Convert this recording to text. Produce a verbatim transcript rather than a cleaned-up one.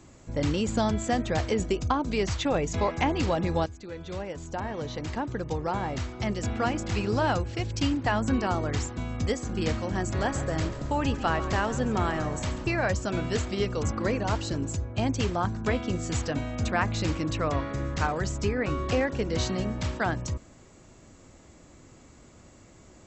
The Nissan Sentra is the obvious choice for anyone who wants to enjoy a stylish and comfortable ride and is priced below fifteen thousand dollars. This vehicle has less than forty-five thousand miles. Here are some of this vehicle's great options: anti-lock braking system, traction control, power steering, air conditioning, front